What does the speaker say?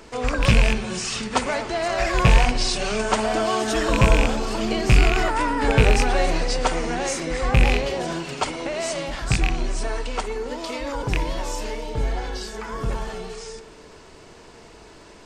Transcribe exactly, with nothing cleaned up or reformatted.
She be right there. Don't you know it's looking good right here, right here. Hey, soon as I give you the kill.